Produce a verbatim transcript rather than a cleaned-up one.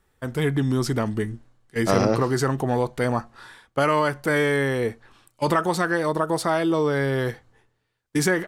Gente de Music también. Que hicieron, Ajá. creo que hicieron como dos temas. Pero este... Otra cosa que... Otra cosa es lo de... Dice...